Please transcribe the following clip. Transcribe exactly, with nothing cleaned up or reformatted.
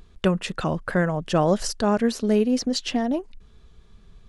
Don't you call Colonel Jolliffe's daughters ladies, Miss Channing?"